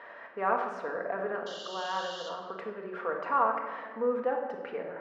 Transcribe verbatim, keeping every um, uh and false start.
The officer, evidently glad of an opportunity for a talk, moved up to Pierre.